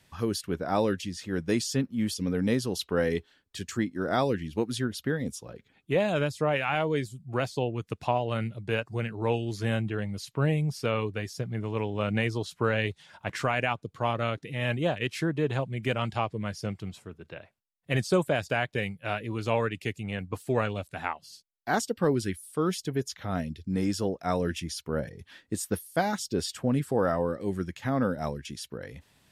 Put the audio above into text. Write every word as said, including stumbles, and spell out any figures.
host with allergies here, they sent you some of their nasal spray to treat your allergies. What was your experience like? Yeah, that's right. I always wrestle with the pollen a bit when it rolls in during the spring. So they sent me the little uh, nasal spray. I tried out the product, and yeah, it sure did help me get on top of my symptoms for the day. And it's so fast acting, uh, it was already kicking in before I left the house. Astepro is a first-of-its-kind nasal allergy spray. It's the fastest twenty-four hour over-the-counter allergy spray.